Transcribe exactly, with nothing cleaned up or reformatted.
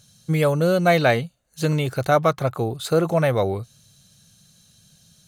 गामियावनो नायलाय जोंनि खोथा बाथ्राखौ सोर गनायबावो